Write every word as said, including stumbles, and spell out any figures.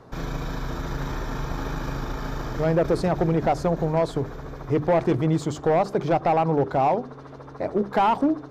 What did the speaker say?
Eu ainda estou sem a comunicação com o nosso repórter Vinícius Costa, que já está lá no local. É, o carro